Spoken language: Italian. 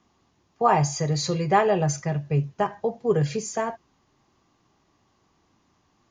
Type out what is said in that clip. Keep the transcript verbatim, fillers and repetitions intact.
Può essere solidale alla scarpetta oppure fissato